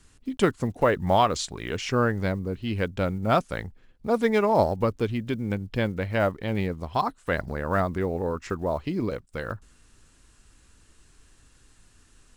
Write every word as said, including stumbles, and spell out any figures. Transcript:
He took them quite modestly, assuring them that he had done nothing, nothing at all, but that he didn't intend to have any of the Hawk family around the old orchard while he lived there.